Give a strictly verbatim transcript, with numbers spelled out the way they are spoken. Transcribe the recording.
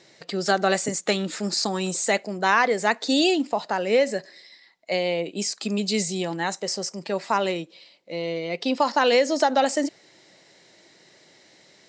que os adolescentes têm funções secundárias. Aqui em Fortaleza, é, isso que me diziam, né, as pessoas com quem eu falei, é, aqui em Fortaleza os adolescentes